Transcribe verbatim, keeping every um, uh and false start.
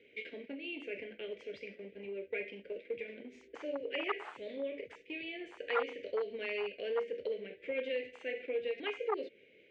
a company. It's like an outsourcing company. We're writing code for Germans. So I have some work experience. I listed all of my I listed all of my projects, side projects. My C V was